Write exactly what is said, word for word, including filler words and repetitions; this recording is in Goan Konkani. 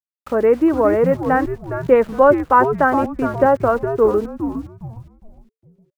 खरेदी वळेरेंतल्यान शेफबॉस पास्ता आनी पिझ्झा सॉस सोडून